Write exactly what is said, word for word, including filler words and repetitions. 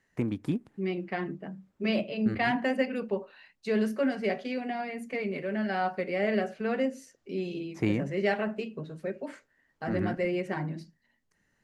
Timbiquí. Me encanta, me Ujú. encanta ese grupo. Yo los conocí aquí una vez que vinieron a la Feria de las Flores y pues Sí. hace ya ratico, eso fue, uf, hace más Ujú. de diez años.